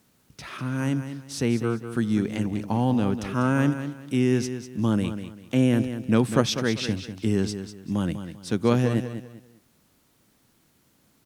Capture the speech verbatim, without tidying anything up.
Time saver for you. And we all know time is money. And no frustration is money. So go ahead and